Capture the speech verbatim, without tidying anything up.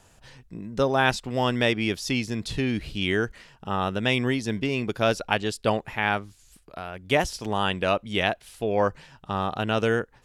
the last one maybe of season two here. Uh, the main reason being because I just don't have uh, guests lined up yet for uh, another